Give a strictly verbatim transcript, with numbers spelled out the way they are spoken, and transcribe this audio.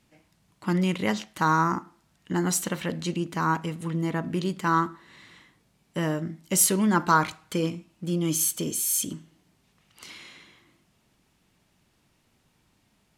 quando in realtà la nostra fragilità e vulnerabilità eh, è solo una parte di noi stessi.